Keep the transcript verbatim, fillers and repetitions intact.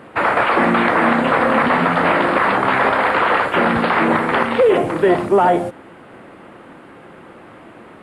Keep this light.